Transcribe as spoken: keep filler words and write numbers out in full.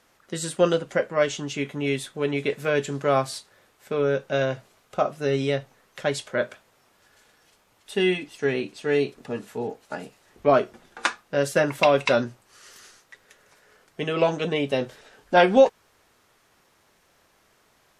This is one of the preparations you can use when you get virgin brass for uh, part of the uh, case prep. two three three point four eight. Right, there's then five done. We no longer need them. Now what